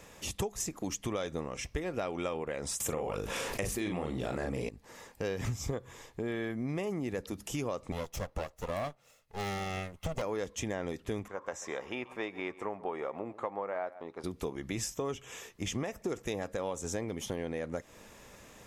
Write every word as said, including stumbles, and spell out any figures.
toxikus tulajdonos, például Lawrence Stroll, ezt ő mondja, nem én, mennyire tud kihatni a csapatra, tud-e olyat csinálni, hogy tönkreteszi a hétvégét, rombolja a munkamorát, mondjuk az utóbbi biztos, és megtörténhet-e az, ez engem is nagyon érdekel,